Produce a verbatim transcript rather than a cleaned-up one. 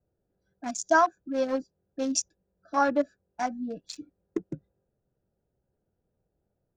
by South Wales-based Cardiff Aviation.